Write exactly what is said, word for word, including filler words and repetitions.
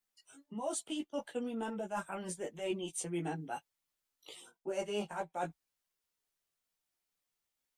Most people can remember the hands that they need to remember, where they had bad